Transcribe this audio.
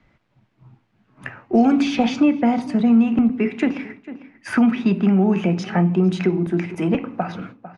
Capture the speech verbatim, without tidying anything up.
Үүнд шашны байр суурийг нийгэмд бэхжүүлэх, сүм хийдийн үйл ажиллагаанд дэмжлэг үзүүлэх зэрэг болно.